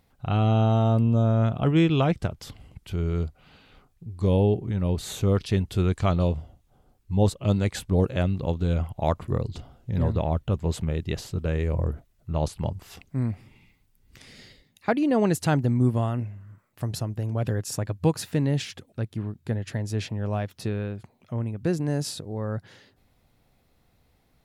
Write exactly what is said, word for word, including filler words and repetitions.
And uh, I really like that, to go, you know, search into the kind of most unexplored end of the art world. You know, yeah. the art that was made yesterday or last month. Mm. How do you know when it's time to move on from something, whether it's like a book's finished, like you were going to transition your life to owning a business, or...